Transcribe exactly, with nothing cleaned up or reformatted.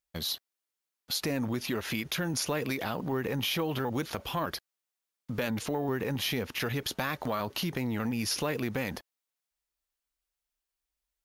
Stand with your feet turned slightly outward and shoulder width apart. Bend forward and shift your hips back while keeping your knees slightly bent.